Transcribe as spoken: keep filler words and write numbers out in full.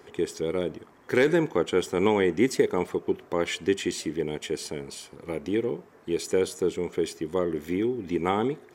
Orchestra Radio. Credem cu această nouă ediție că am făcut pași decisivi în acest sens. Radiro este astăzi un festival viu, dinamic,